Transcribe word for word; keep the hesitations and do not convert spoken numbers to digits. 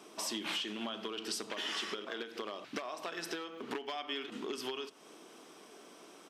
masiv și nu mai dorește să participe electorat. Da, asta este probabil, îți vor